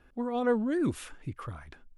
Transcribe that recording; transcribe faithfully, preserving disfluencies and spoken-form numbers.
"We're on a roof!" he cried.